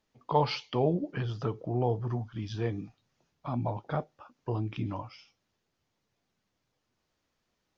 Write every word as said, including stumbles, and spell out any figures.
El cos tou és de color bru grisenc, amb el cap blanquinós.